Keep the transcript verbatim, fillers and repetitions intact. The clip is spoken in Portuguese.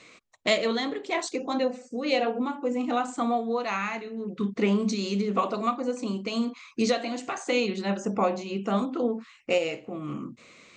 É, eu lembro que acho que quando eu fui era alguma coisa em relação ao horário do trem de ida e de volta, alguma coisa assim. E Tem, e já tem os passeios, né? Você pode ir tanto é, com